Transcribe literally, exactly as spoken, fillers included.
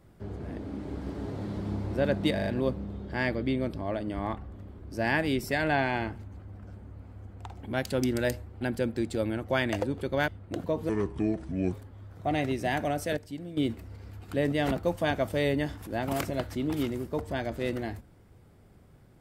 Đấy. Rất là tiện luôn. Hai quả pin con thỏ loại nhỏ. Giá thì sẽ là bác cho pin vào đây, nam châm từ trường nó quay này giúp cho các bác ngũ cốc rất là tốt luôn. Con này thì giá của nó sẽ là chín mươi nghìn. Lên cho em là cốc pha cà phê nhá. Giá của nó sẽ là chín mươi nghìn cái cốc pha cà phê như này.